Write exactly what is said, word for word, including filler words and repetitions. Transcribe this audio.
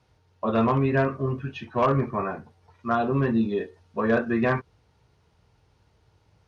آدما میرن اون تو چیکار میکنن؟ معلومه دیگه، باید بگم